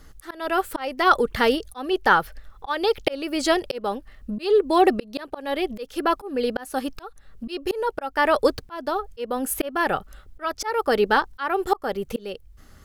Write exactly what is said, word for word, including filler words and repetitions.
ସ୍ଥାନର ଫାଇଦା ଉଠାଇ ଅମିତାଭ ଅନେକ ଟେଲିଭିଜନ ଏବଂ ବିଲବୋର୍ଡ ବିଜ୍ଞାପନରେ ଦେଖିବାକୁ ମିଳିବା ସହିତ ବିଭିନ୍ନ ପ୍ରକାର ଉତ୍ପାଦ ଏବଂ ସେବାର ପ୍ରଚାର କରିବା ଆରମ୍ଭ କରିଥିଲେ ।